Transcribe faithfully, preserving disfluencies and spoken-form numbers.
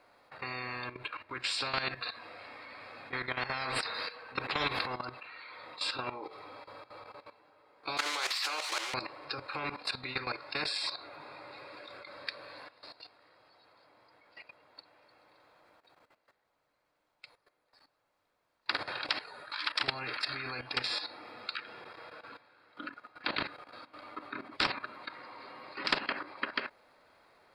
and which side you're gonna have the pump on. So I myself, I want the pump to be like this. I want it to be like this.